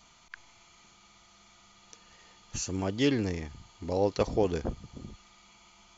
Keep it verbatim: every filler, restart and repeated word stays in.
самодельные болотоходы.